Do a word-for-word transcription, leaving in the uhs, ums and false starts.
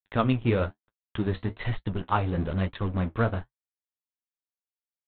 coming here to this detestable island, and I told my brother.